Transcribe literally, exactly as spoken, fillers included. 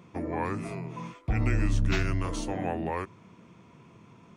wife. You niggas gay and that's on my life.